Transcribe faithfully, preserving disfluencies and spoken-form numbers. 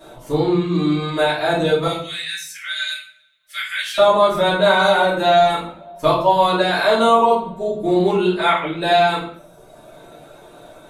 ثم أدبر يسعى فحشر فنادى فقال أنا ربكم الأعلى